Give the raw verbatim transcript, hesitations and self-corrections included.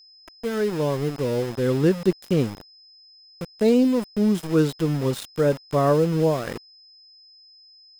Very long ago there lived a king, the fame of whose wisdom was spread far and wide.